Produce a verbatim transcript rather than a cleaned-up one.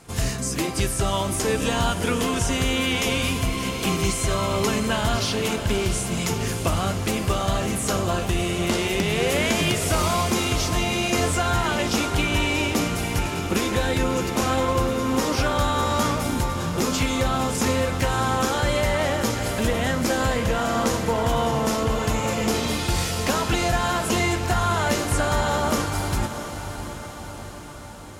Светит солнце для друзей, и веселой нашей песни подпевает соловей. Солнечные зайчики прыгают по лужам, ручеёк сверкает лентой голубой. Капли разлетаются